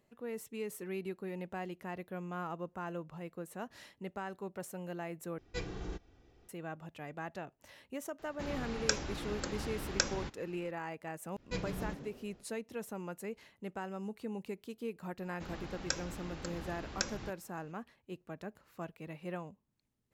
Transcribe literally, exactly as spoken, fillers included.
को एसबीएस रेडियोको यो नेपाली कार्यक्रममा अब पालो भएको छ नेपालको प्रसङ्गलाई जोड सेवा भट्टराईबाट। यस हप्ता पनि हामीले एक विशेष रिपोर्ट लिएर आएका छौँ। वैशाखदेखि चैत्रसम्म चाहिँ नेपालमा मुख्य मुख्य के के घटना घटित विक्रम सम्वत दुई हजार अठहत्तर सालमा एकपटक फर्केर हेरौँ।